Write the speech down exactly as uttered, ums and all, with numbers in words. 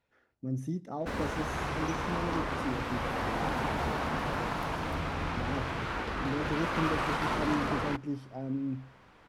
Man sieht auch, dass es ein bisschen reduziert ist. Ja, in welche Richtung das ist, dann schlussendlich ähm,